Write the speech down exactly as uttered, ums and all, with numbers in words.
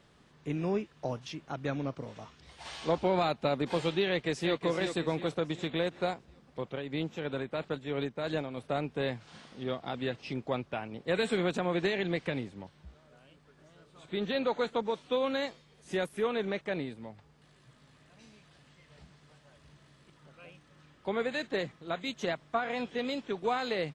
E noi oggi abbiamo una prova. L'ho provata, vi posso dire che se io corressi con questa bicicletta potrei vincere dalle tappe al Giro d'Italia nonostante io abbia cinquanta anni. E adesso vi facciamo vedere il meccanismo. Spingendo questo bottone si aziona il meccanismo. Come vedete la bici è apparentemente uguale